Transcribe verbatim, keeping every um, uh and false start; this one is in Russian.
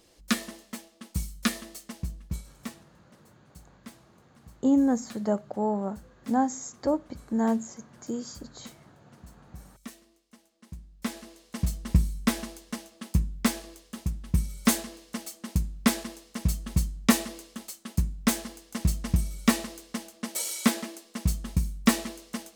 инна судакова нас сто пятнадцать тысяч.